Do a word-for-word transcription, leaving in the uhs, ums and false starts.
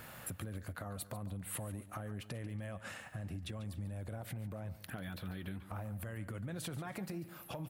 the political correspondent for the Irish Daily Mail, and he joins me now. Good afternoon, Brian. How are you, Anton? How are you doing? I am very good. Ministers McEntee, Humphrey